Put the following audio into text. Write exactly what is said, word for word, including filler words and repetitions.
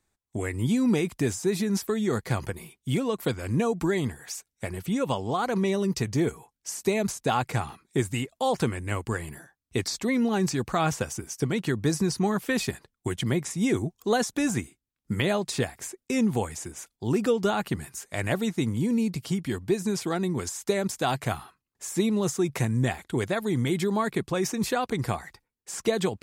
When you make decisions for your company, you look for the no-brainers. And if you have a lot of mailing to do, Stamps dot com is the ultimate no-brainer. It streamlines your processes to make your business more efficient, which makes you less busy. Mail checks, invoices, legal documents, and everything you need to keep your business running with Stamps dot com. Seamlessly connect with every major marketplace and shopping cart. Schedule